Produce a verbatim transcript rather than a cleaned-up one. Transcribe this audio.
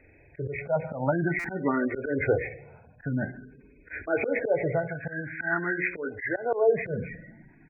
to discuss the latest headlines of interest to me. My first guest is entertained families for generations.